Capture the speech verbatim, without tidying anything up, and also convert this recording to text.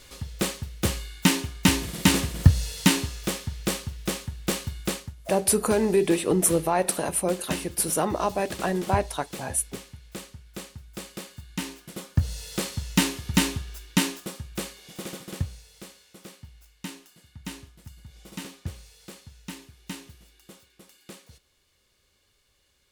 Dazu können wir durch unsere weitere erfolgreiche Zusammenarbeit einen Beitrag leisten.